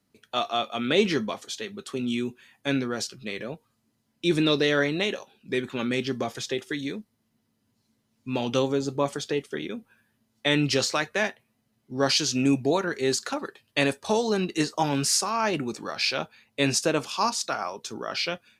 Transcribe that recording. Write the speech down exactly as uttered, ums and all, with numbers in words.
a, a major buffer state between you and the rest of NATO. Even though they are in NATO, they become a major buffer state for you. Moldova is a buffer state for you. And just like that, Russia's new border is covered. And if Poland is on side with Russia instead of hostile to Russia,